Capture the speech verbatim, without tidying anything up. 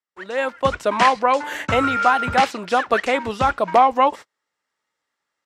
Live for tomorrow. Anybody got some jumper cables I could borrow?